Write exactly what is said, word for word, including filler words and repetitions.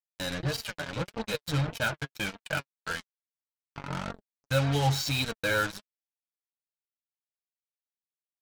and in his turn, which we'll get to in chapter two, chapter three, uh, then we'll see that there's